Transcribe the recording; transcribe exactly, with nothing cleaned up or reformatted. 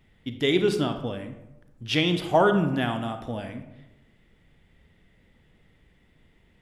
Davis not playing. James Harden now not playing.